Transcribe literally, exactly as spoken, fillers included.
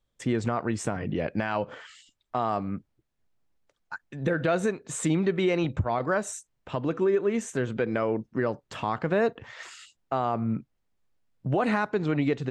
He has not re-signed yet. Now, um, there doesn't seem to be any progress publicly, at least. There's been no real talk of it. Um, what happens when you get to